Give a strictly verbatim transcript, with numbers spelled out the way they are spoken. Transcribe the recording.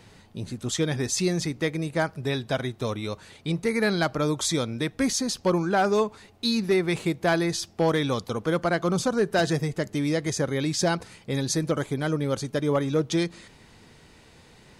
instituciones de ciencia y técnica del territorio. Integran la producción de peces por un lado y de vegetales por el otro. Pero para conocer detalles de esta actividad que se realiza en el Centro Regional Universitario Bariloche,